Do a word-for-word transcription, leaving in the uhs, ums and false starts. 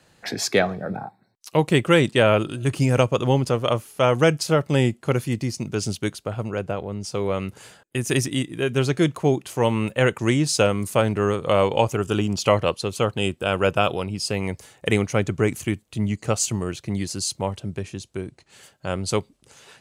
actually scaling or not. Okay, great. Yeah, looking it up at the moment. I've I've uh, read certainly quite a few decent business books, but I haven't read that one. So um, it's, it's it, there's a good quote from Eric Ries, um, founder, uh, author of the Lean Startup. So I've certainly uh, read that one. He's saying anyone trying to break through to new customers can use this smart, ambitious book. Um, so